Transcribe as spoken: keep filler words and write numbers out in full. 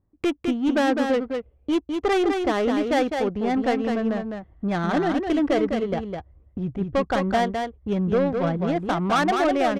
Tea ബാഗുകൾ ഇത്രയും സ്റ്റൈലിഷായി പൊതിയാൻ കഴിയുമെന്ന് ഞാൻ ഒരിക്കലും കരുതില്ല. ഇതിപ്പോ കണ്ടാൽ എന്തോ വലിയ സമ്മാനം പോലെയാണ്.